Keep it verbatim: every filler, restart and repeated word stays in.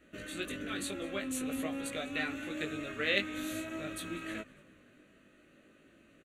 Because I did notice on the wet, so the front was going down quicker than the rear. Uh, so we could